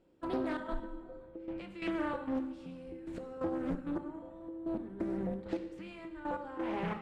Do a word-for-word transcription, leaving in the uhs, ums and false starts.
If you're out here for a moment, seeing all I have.